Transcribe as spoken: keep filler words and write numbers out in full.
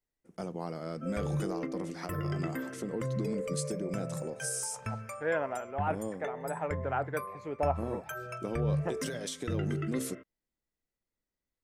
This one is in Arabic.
قلبوا على دماغه كده على طرف الحلبة. انا حرفيا قلت دومينيك ميستيريو مات خلاص. حرفيا انا لو عارف اه كان عمال يحرك دراعاته كده تحسه بيطلع في اه الروح. ده هو اترعش كده وبيتنفض.